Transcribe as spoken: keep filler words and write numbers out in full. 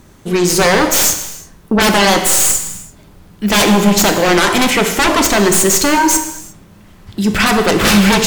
results, whether it's that you've reached that goal or not. And if you're focused on the systems, you probably will reach